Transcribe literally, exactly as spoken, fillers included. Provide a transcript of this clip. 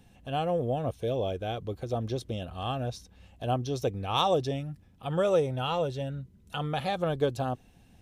And I don't want to feel like that, because I'm just being honest, and I'm just acknowledging. I'm really acknowledging I'm having a good time.